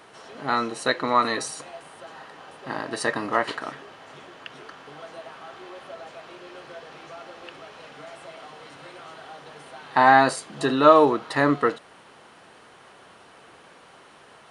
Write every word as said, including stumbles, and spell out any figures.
and the second one is uh, the second graphic card. As the low temperature